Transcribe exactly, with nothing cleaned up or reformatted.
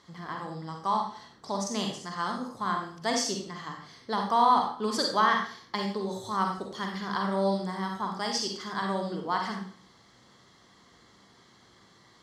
ทางอารมณ์แล้วก็ closeness นะคะก็คือความใกล้ชิดนะคะแล้วก็รู้สึกว่าไอตัวความผูกพันทางอารมณ์นะคะความใกล้ชิดทางอารมณ์หรือว่าทาง